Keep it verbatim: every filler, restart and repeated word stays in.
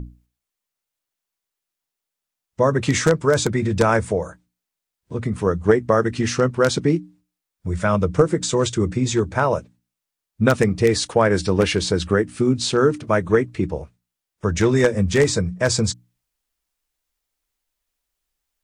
Barbecue shrimp recipe to die for. Looking for a great barbecue shrimp recipe? We found the perfect source to appease your palate. Nothing tastes quite as delicious as great food served by great people. For Julia and Jason, Essence.